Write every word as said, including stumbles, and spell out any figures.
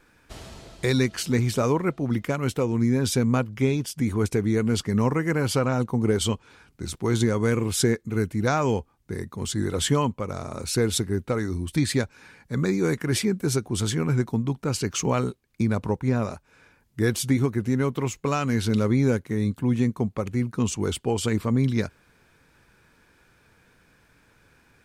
El ex legislador republicano estadounidense Matt Gaetz dijo este viernes que no regresará al Congreso después de haberse retirado de consideración para ser secretario de Justicia en medio de crecientes acusaciones de conducta sexual inapropiada. Gaetz dijo que tiene otros planes en la vida que incluyen compartir con su esposa y familia.